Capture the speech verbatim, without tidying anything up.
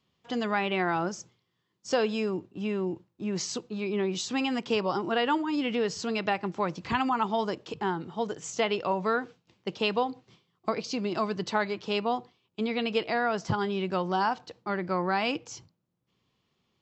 and the right arrows. So you you you you you know you're swinging the cable, and what I don't want you to do is swing it back and forth. You kind of want to hold it um, hold it steady over the cable, or excuse me, over the target cable, and you're going to get arrows telling you to go left or to go right.